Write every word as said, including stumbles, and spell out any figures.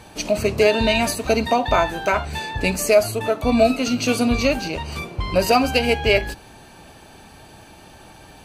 de confeiteiro nem açúcar impalpável, tá? Tem que ser açúcar comum que a gente usa no dia a dia. Nós vamos derreter aqui